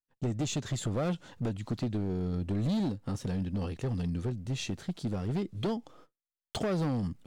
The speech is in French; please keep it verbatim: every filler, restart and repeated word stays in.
Les déchetteries sauvages, bah, du côté de, de Lille, hein, c'est la une de Noir-Éclair, on a une nouvelle déchetterie qui va arriver dans trois ans.